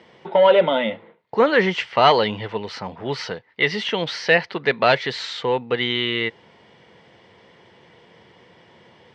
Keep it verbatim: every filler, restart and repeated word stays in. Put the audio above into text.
com a Alemanha. Quando a gente fala em Revolução Russa, existe um certo debate sobre